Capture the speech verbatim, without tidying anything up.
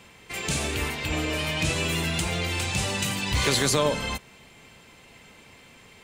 계속해서